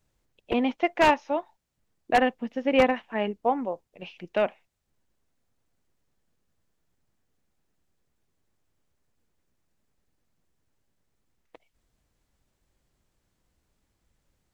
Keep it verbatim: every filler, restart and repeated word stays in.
En este caso, la respuesta sería Rafael Pombo, el escritor.